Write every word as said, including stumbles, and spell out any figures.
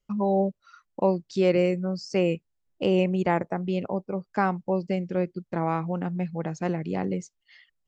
o, o quieres, no sé, eh, mirar también otros campos dentro de tu trabajo, unas mejoras salariales.